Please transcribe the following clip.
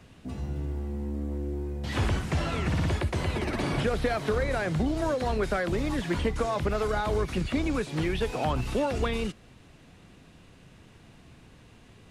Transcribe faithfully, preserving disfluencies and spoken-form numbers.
Just after eight, I am Boomer along with Eileen as we kick off another hour of continuous music on Fort Wayne.